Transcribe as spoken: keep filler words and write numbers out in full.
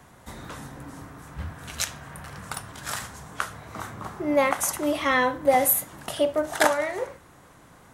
Next we have this Capricorn